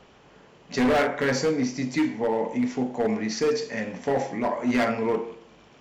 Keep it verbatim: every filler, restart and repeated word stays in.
Gerald Crescent, Institute for Infocomm Research, and Fourth Lok Yang Road.